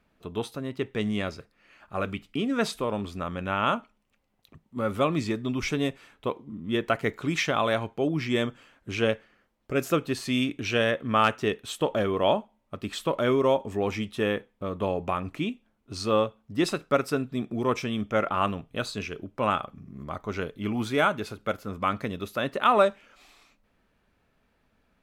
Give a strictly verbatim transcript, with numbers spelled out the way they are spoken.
to dostanete peniaze. Ale byť investorom znamená, veľmi zjednodušene, to je také klišé, ale ja ho použijem, že predstavte si, že máte sto eur a tých sto eur vložíte do banky s desať percent úročením per annum. Jasne, že úplná akože ilúzia, desať percent v banke nedostanete, ale